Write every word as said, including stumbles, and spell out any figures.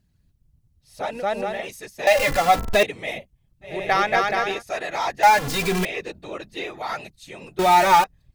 सन उन्नीस सौ इकहत्तर में भूटानक तेसर राजा जिगमेद दोर्जे वांगचुक द्वारा